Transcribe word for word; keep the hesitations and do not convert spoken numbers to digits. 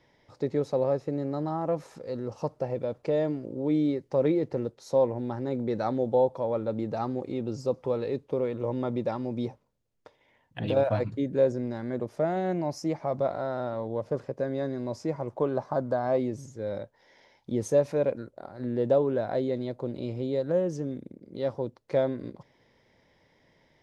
تخطيط يوصل لغاية فين؟ ان انا اعرف الخط هيبقى بكام وطريقة الاتصال، هم هناك بيدعموا باقة ولا بيدعموا ايه بالظبط، ولا ايه الطرق اللي هم بيدعموا بيها. ايوه، ده فاهم. اكيد لازم نعمله. فنصيحة بقى وفي الختام، يعني النصيحة لكل حد عايز آه، يسافر لدولة ايا يكن ايه هي، لازم ياخد كام